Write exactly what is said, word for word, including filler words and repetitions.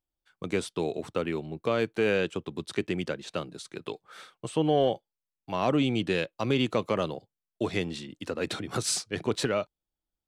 まあゲストお二人を迎えてちょっとぶつけてみたりしたんですけど、その、まあ、ある意味でアメリカからのお返事いただいております。えこちら